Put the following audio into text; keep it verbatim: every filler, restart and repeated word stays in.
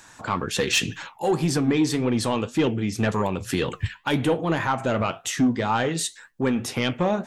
conversation. Oh, he's amazing when he's on the field, but he's never on the field. I don't want to have that about two guys when Tampa